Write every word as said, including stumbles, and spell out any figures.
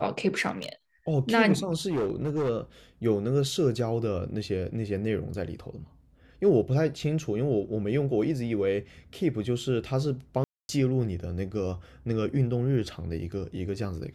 呃 Keep 上面。哦那，Keep 上是有那个有那个社交的那些那些内容在里头的吗？因为我不太清楚，因为我我没用过，我一直以为 Keep 就是它是帮记录你的那个那个运动日常的一个一个这样子的。